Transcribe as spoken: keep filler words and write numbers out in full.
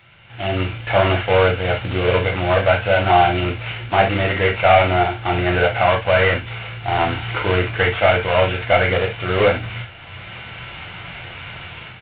and telling the forwards they have to do a little bit more. But uh, no, I mean, Mikey made a great shot on the on the end of that power play, and um, Cooley's great shot as well. Just got to get it through. And